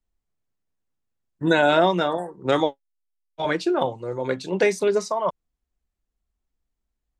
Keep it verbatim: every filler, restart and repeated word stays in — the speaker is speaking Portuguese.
Não, não. Normalmente não. Normalmente não tem sinalização, não.